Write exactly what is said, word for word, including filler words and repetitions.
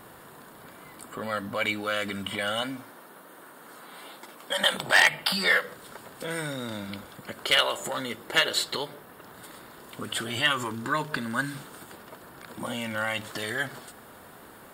from our buddy Wagon John. And then back here, mm, a California pedestal, which we have a broken one laying right there.